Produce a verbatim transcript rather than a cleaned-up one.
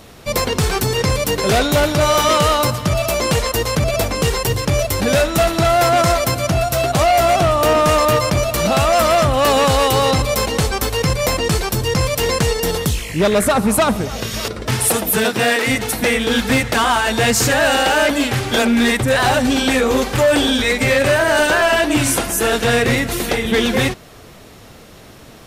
لا لا لا لا لا لا يلا سقفي سقفي. صوت غريب في البيت علشاني لمت اهلي وكل جيراني. صوت غريب في البيت